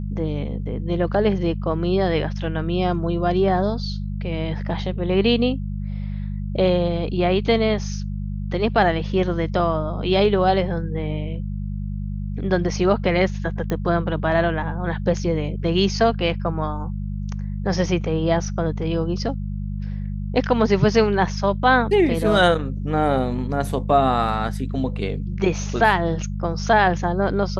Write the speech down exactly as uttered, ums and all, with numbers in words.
de, de, de locales de comida, de gastronomía muy variados, que es calle Pellegrini. Eh, y ahí tenés, tenés para elegir de todo. Y hay lugares donde, donde si vos querés, hasta te pueden preparar una, una especie de, de guiso, que es como, no sé si te guías cuando te digo guiso. Es como si fuese una sopa, Sí, es pero una, una, una sopa así como que, de pues, sal, con salsa, no, no